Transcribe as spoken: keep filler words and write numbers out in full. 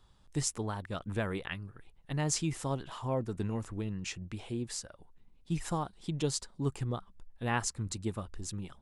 This the lad got very angry, and as he thought it hard that the North Wind should behave so, he thought he'd just look him up and ask him to give up his meal.